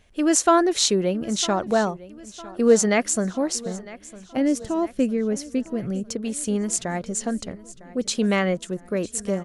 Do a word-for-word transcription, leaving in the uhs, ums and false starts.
He was fond of shooting and shot well. He was an excellent horseman, and his tall figure was frequently to be seen astride his hunter, which he managed with great skill.